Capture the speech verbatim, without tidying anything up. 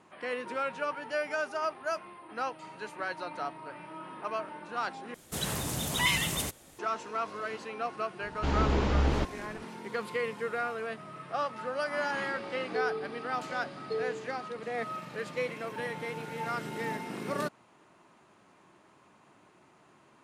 Katie's gonna jump it. There he goes. Oh, nope. Nope. Just rides on top of it. How about Josh? Josh and Ralph are racing. Nope, nope. There goes Ralph. Behind him. Here comes Katie through the alleyway. Oh, we're looking out here. Katie got. I mean, Ralph got. There's Josh over there. There's Katie over there. Katie being awesome here.